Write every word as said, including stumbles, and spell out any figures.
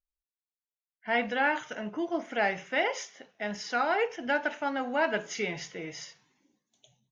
Hy draacht in kûgelfrij fest en seit dat er fan 'e oarder tsjinst is.